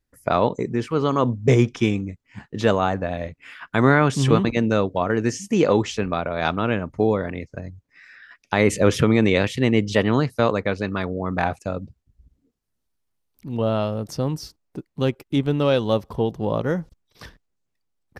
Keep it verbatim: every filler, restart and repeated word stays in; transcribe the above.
felt. It- This was on a baking July day. I remember I was swimming Mm-hmm. in the water. This is the ocean, by the way. I'm not in a pool or anything. I, I was swimming in the ocean and it genuinely felt like I was in my warm bathtub. Wow, that sounds th- like even though I love cold water,